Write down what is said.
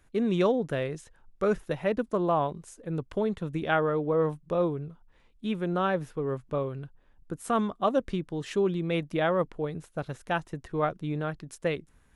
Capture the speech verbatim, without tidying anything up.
In the old days, both the head of the lance and the point of the arrow were of bone. Even knives were of bone. But some other people surely made the arrow points that are scattered throughout the United States.